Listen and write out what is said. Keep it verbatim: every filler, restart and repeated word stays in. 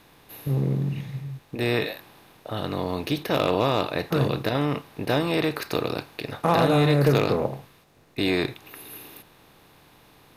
うん、で、あのギターは、えっと、はい。ダンダンエレクトロだっけな、ああ、ダンエダンエレクトロっレクトロ。ていう